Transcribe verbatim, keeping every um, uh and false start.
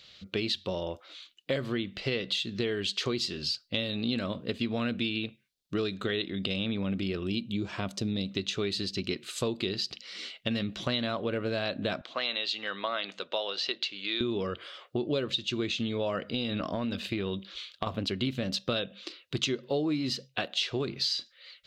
baseball, every pitch, there's choices. And, you know, if you want to be really great at your game, you want to be elite, you have to make the choices to get focused and then plan out whatever that, that plan is in your mind. If the ball is hit to you or whatever situation you are in on the field, offense or defense, but, but you're always at choice.